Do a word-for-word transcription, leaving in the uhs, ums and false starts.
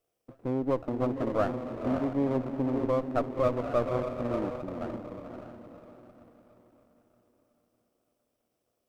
교육의 공정성과 민주주의를 지키는 것 각부하겠다고 선언했습니다.